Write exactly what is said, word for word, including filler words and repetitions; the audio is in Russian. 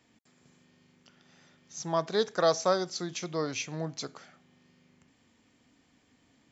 смотреть красавицу и чудовище мультик